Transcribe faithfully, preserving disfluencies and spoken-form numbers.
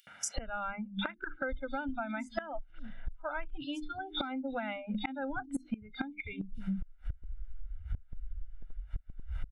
said I. I prefer to run by myself, for I can easily find the way, and I want to see the country.